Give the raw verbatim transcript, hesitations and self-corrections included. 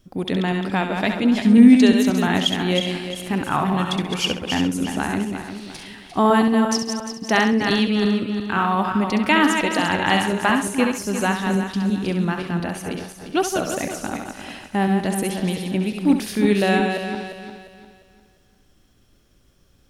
gut in meinem Körper. Vielleicht bin ich müde zum Beispiel. Das kann auch eine typische Bremse sein. Und dann eben auch mit dem Gaspedal. Also was gibt es für Sachen, die eben machen, dass ich Lust auf Sex habe, ähm, dass ich mich irgendwie gut fühle.